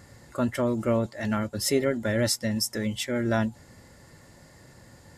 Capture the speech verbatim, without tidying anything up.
control growth and are considered by residents to ensure land